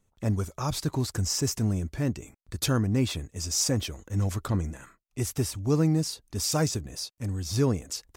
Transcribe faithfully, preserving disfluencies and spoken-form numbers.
And with obstacles consistently impending, determination is essential in overcoming them. It's this willingness, decisiveness, and resilience